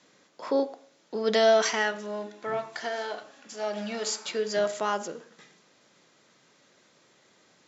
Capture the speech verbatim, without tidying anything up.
who would have broken the news to the father.